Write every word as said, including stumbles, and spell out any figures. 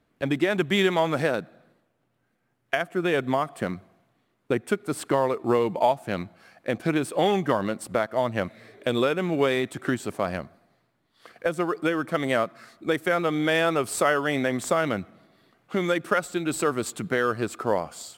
and began to beat him on the head. After they had mocked him, they took the scarlet robe off him and put his own garments back on him and led him away to crucify him. As they were coming out, they found a man of Cyrene named Simon, whom they pressed into service to bear his cross.